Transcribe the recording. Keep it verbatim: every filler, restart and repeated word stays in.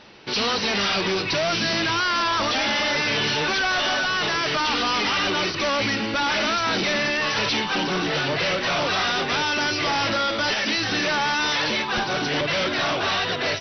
Chosen out, we're chosen out. Let's go with back again. Searching for the Roberta.